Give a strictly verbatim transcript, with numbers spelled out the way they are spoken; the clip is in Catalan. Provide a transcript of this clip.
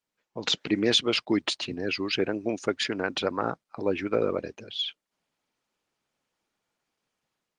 Els primers bescuits xinesos eren confeccionats a mà a l'ajuda de varetes.